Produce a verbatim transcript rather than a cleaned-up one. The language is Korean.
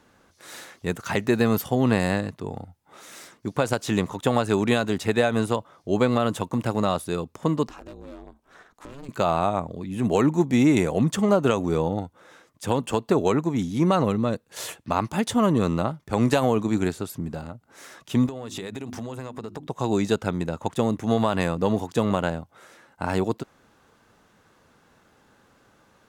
얘도 갈 때 되면 서운해 또. 육팔사칠 님 걱정 마세요. 우리 아들 제대하면서 오백만 원 적금 타고 나왔어요. 폰도 다 되고요. 그러니까 요즘 월급이 엄청나더라고요. 저, 저 때 월급이 이만 얼마, 만 팔천 원이었나? 병장 월급이 그랬었습니다. 김동원 씨, 애들은 부모 생각보다 똑똑하고 의젓합니다. 걱정은 부모만 해요. 너무 걱정 말아요. 아, 요것도.